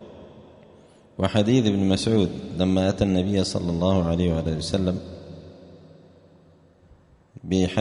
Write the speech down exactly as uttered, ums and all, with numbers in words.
وحديث ابن مسعود لما أتى النبي صلى الله عليه وآله وسلم